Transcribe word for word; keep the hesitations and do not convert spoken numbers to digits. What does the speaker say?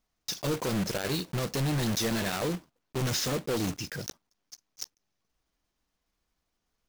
Al contrari, no tenen en general una fe política.